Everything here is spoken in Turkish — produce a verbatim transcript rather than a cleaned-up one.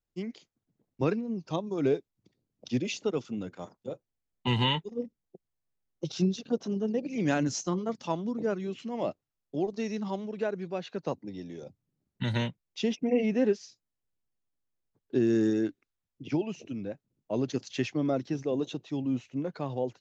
Pink, Marina'nın tam böyle giriş tarafında kanka. Hı hı. İkinci katında ne bileyim yani standart hamburger yiyorsun ama orada yediğin hamburger bir başka tatlı geliyor. Hı hı. Çeşme'ye gideriz. Ee, yol üstünde. Alaçatı, Çeşme merkezli Alaçatı yolu üstünde kahvaltı